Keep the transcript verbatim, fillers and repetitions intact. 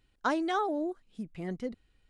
"I know," he panted.